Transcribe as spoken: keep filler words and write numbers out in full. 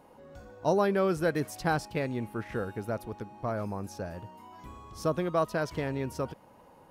All I know is that it's Task Canyon for sure, because that's what the Biomon said. Something about Task Canyon, something...